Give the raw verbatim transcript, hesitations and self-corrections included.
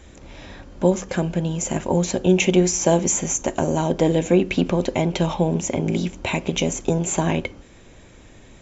Both companies have also introduced services that allow delivery people to enter homes and leave packages inside.